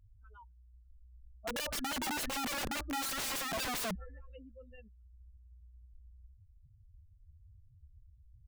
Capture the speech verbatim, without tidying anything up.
বললেন